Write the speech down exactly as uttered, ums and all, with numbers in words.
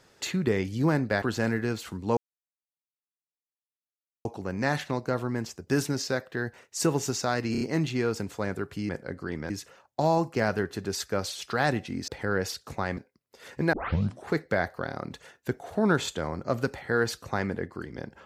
Two-day U N-backed representatives from local local and national governments, the business sector, civil society, N G Os, and philanthropy agreements all gathered to discuss strategies for Paris climate. And now, quick background. The cornerstone of the Paris Climate Agreement